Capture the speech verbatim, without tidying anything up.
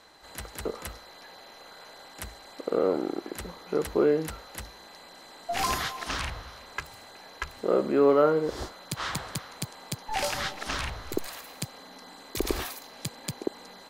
Um, já foi. Abre o horário.